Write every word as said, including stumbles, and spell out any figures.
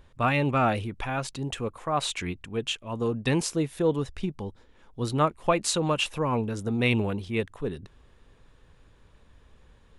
By and by he passed into a cross street which, although densely filled with people, was not quite so much thronged as the main one he had quitted.